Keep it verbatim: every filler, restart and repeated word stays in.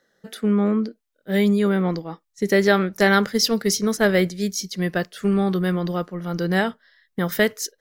tout le monde réuni au même endroit. C'est-à-dire, t'as l'impression que sinon ça va être vide si tu mets pas tout le monde au même endroit pour le vin d'honneur, mais en fait,